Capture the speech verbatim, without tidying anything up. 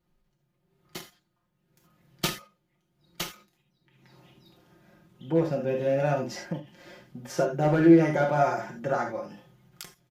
Boss, ang pwede na rounds sa W ng Kappa Dragon.